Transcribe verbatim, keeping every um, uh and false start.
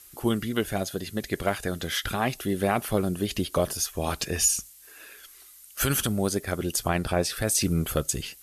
coolen Bibelvers für dich mitgebracht, der unterstreicht, wie wertvoll und wichtig Gottes Wort ist. fünfter Mose Kapitel zweiunddreißig, Vers siebenundvierzig.